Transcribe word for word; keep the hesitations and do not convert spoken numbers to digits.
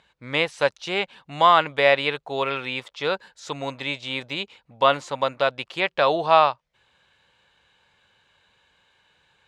में सच्चैं म्हान बैरियर कोरल रीफ च समुंदरी जीवन दी बन्न-सबन्नता दिक्खियै टऊ हा।